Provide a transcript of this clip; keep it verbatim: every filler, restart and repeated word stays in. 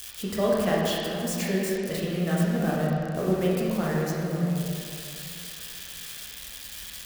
He told Ketch of his truth that he knew nothing about it, but would make inquiries in the morning.